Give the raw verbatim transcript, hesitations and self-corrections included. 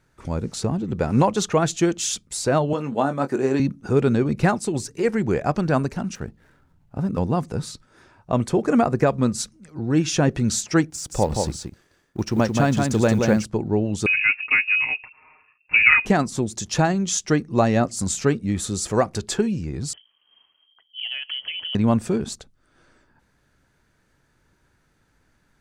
quite excited about. Not just Christchurch, Selwyn, Waimakariri, Huranui, councils everywhere, up and down the country. I think they'll love this. I'm talking about the government's reshaping streets policy, policy which will which make will changes, changes to land, to land transport rules. Councils to change street layouts and street uses for up to two years. Anyone first?